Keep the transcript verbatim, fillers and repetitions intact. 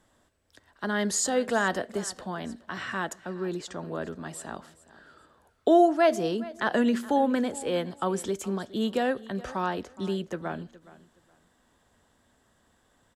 And I am so glad at this point I had a really strong word with myself. Already, at only four minutes in, I was letting my ego and pride lead the run.